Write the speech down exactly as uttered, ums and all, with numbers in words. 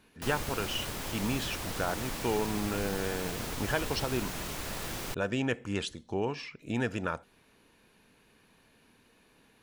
διάφορες κινήσεις που κάνει τον ε, Μιχάλη Κωνσταντίνου. Δηλαδή είναι πιεστικός, είναι δυνατός.